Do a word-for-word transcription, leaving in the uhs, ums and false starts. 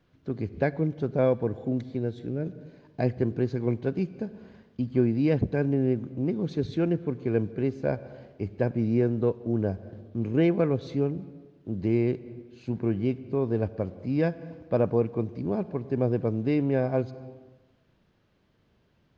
que está contratado por Junji Nacional a esta empresa contratista y que hoy día están en negociaciones porque la empresa está pidiendo una reevaluación de su proyecto de las partidas para poder continuar por temas de pandemia,